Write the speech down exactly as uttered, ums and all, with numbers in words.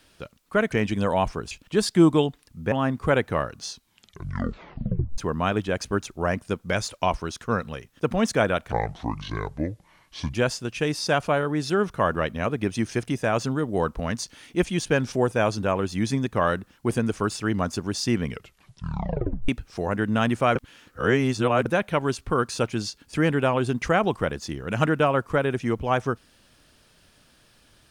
Credit changing their offers. Just Google BetOnline credit cards. It's where mileage experts rank the best offers currently. The points guy dot com, for example, suggests the Chase Sapphire Reserve card right now that gives you fifty thousand reward points if you spend four thousand dollars using the card within the first three months of receiving it. Keep four hundred ninety-five dollars. That covers perks such as three hundred dollars in travel credits a year and a one hundred dollars credit if you apply for